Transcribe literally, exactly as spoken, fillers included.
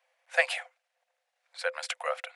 Thank you, said Mister Grafton.